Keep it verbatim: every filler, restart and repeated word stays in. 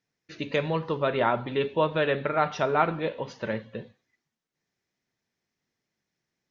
La caratteristica è molto variabile e può avere braccia larghe o strette.